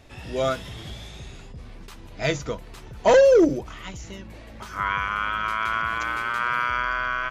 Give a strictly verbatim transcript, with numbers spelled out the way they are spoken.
What? Let's go. Oh, I said. Ah.